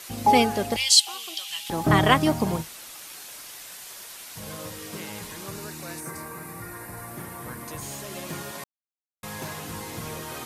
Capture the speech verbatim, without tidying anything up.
cento tres punto catro a Radio Común.